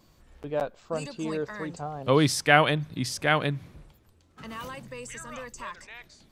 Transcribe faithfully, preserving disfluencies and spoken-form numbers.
We got Frontier three times. Oh, he's scouting. He's scouting. An allied base is under attack.